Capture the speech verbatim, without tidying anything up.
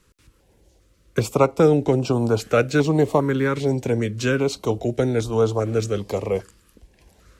Es tracta d'un conjunt d'estatges unifamiliars entre mitgeres que ocupen les dues bandes del carrer.